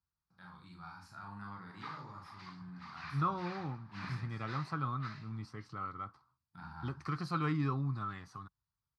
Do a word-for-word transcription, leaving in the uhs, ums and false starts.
¿Y vas a una barbería o vas a un... A no, unisex? En general a un salón unisex, la verdad. La, creo que solo he ido una vez a una